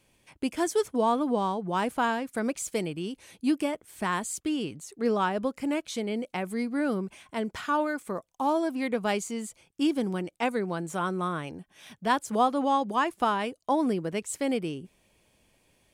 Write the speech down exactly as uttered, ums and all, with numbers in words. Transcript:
Because with wall-to-wall Wi-Fi from Xfinity, you get fast speeds, reliable connection in every room, and power for all of your devices, even when everyone's online. That's wall-to-wall Wi-Fi only with Xfinity.